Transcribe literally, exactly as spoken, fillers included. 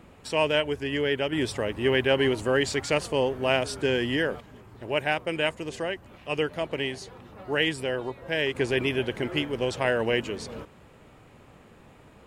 Saw that with the U A W strike. The U A W was very successful last uh, year. And what happened after the strike? Other companies raised their pay because they needed to compete with those higher wages.